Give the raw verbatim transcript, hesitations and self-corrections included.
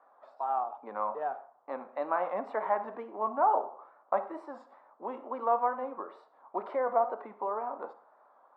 Wow. You know? Yeah. And and my answer had to be, well, no. Like, this is, we, we love our neighbors. We care about the people around us.